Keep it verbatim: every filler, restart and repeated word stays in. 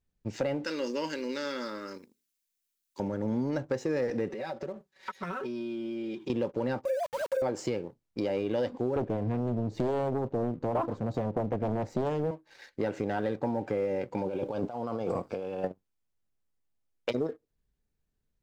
enfrentan los dos en una, como en una especie de, de teatro, y, y lo pone a p- al ciego. Y ahí lo descubre que no es ningún ciego, todo, todas las personas se dan cuenta que él no es ciego, y al final él como que, como que le cuenta a un amigo que él